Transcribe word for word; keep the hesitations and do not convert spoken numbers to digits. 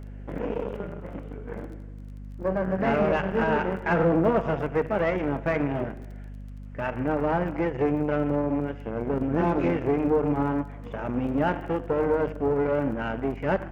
Allora, a, a Rondosa sapete una femmina carnaval che sembra nome, se non che sembra man, s'ha mignato tutta la scuola, n'ha